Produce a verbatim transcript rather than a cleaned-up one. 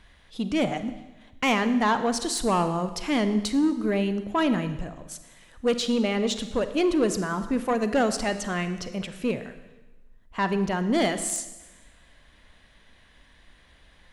He did, and that was to swallow ten two-grain quinine pills, which he managed to put into his mouth before the ghost had time to interfere. Having done this,